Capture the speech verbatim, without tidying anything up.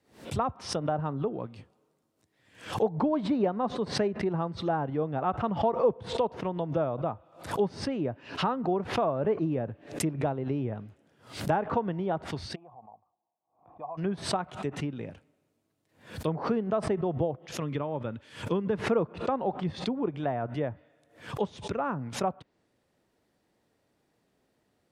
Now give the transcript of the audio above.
platsen där han låg. Och gå genast och säg till hans lärjungar att han har uppstått från de döda. Och se, han går före er till Galileen. Där kommer ni att få se honom. Jag har nu sagt det till er. De skyndade sig då bort från graven under fruktan och i stor glädje och sprang för att